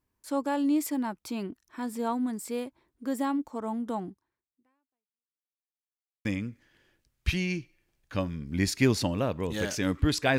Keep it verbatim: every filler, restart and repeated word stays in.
सगालनि सोनाबथिं हाजोआव मोनसे गोजाम खरं दं। Puis, comme les skills sont là, bro. Yeah. Fait que c'est un peu sky's